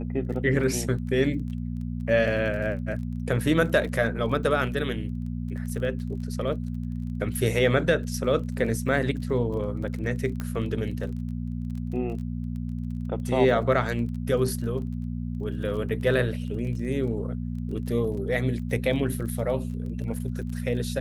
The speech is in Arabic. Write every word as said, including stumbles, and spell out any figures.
اكيد رسم غير اتنين. رسمتين. آه كان في مادة، كان لو مادة بقى عندنا من من حاسبات واتصالات، كان في هي مادة اتصالات كان اسمها الكترومagnetic فاندمنتال. امم كانت دي صعبة. عبارة عن جاوس لو وال- والرجالة الحلوين دي و... وت- ويعمل تكامل في الفراغ. انت المفروض تتخيل الشكل